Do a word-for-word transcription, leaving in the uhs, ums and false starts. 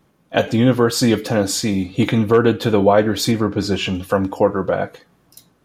At the University of Tennessee, he converted to the wide receiver position from quarterback.